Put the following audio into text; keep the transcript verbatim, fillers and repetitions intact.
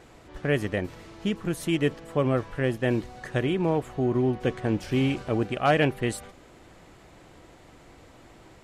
president. He preceded former President Karimov, who ruled the country with the iron fist.